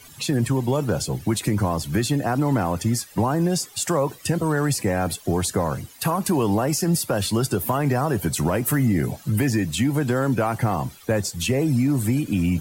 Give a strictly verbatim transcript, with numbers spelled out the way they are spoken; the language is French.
into a blood vessel, which can cause vision abnormalities, blindness, stroke, temporary scabs, or scarring. Talk to a licensed specialist to find out if it's right for you. Visit Juvederm dot com. That's J U V E